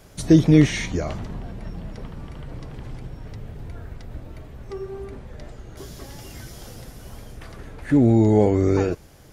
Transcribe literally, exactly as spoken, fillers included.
Technisch, ja. Für